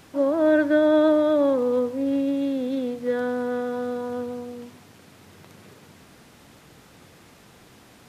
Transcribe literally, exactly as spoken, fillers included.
Cordovilla.